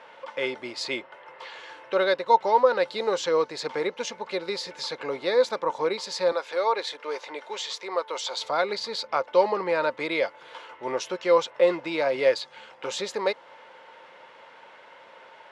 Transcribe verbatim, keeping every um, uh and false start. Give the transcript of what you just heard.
έι μπι σι. Το Εργατικό Κόμμα ανακοίνωσε ότι σε περίπτωση που κερδίσει τις εκλογές θα προχωρήσει σε αναθεώρηση του Εθνικού Συστήματος Ασφάλισης Ατόμων με Αναπηρία, γνωστού και ως εν ντι άι ες. Το σύστημα